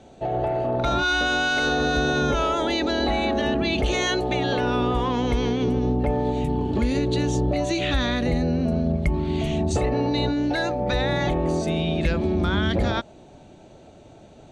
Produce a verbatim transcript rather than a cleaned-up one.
Oh, we believe that we can't belong. We're just busy hiding, sitting in the back seat of my car.